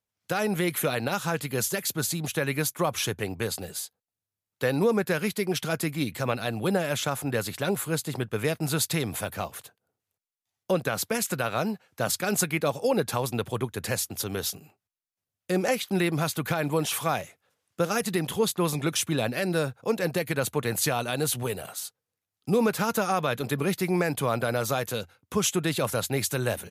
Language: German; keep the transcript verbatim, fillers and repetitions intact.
Dein Weg für ein nachhaltiges sechs- bis siebenstelliges Dropshipping-Business. Denn nur mit der richtigen Strategie kann man einen Winner erschaffen, der sich langfristig mit bewährten Systemen verkauft. Und das Beste daran, das Ganze geht auch ohne tausende Produkte testen zu müssen. Im echten Leben hast du keinen Wunsch frei. Bereite dem trostlosen Glücksspiel ein Ende und entdecke das Potenzial eines Winners. Nur mit harter Arbeit und dem richtigen Mentor an deiner Seite pushst du dich auf das nächste Level.